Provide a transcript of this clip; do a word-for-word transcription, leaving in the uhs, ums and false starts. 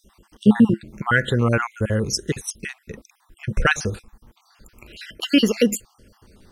marching right over there. It's, it's, it's impressive. Jeez, it's,